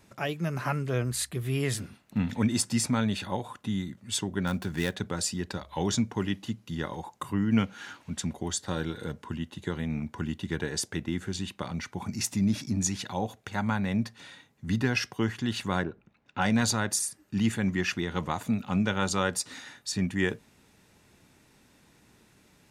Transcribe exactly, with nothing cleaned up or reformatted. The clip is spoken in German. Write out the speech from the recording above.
eigenen Handelns gewesen. Und ist diesmal nicht auch die sogenannte wertebasierte Außenpolitik, die ja auch Grüne und zum Großteil äh, Politikerinnen und Politiker der S P D für sich beanspruchen, ist die nicht in sich auch permanent widersprüchlich, weil einerseits liefern wir schwere Waffen, andererseits sind wir